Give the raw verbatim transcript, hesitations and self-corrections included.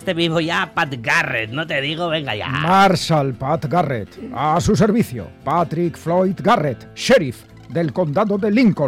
Este vivo ya, Pat Garrett, no te digo, venga ya. Marshal Pat Garrett, a su servicio. Patrick Floyd Garrett, sheriff del condado de Lincoln.